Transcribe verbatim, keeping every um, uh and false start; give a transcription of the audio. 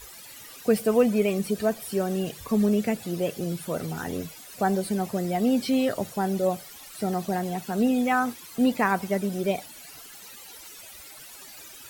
Questo vuol dire in situazioni comunicative informali, quando sono con gli amici o quando sono con la mia famiglia, mi capita di dire